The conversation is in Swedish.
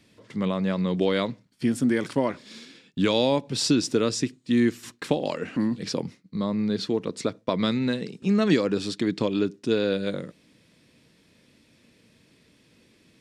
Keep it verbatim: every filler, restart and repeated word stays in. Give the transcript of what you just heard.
mellan Janne och Bojan. Finns en del kvar. Ja, precis. Det där sitter ju kvar. Mm. Liksom. Man är svårt att släppa. Men innan vi gör det så ska vi ta lite...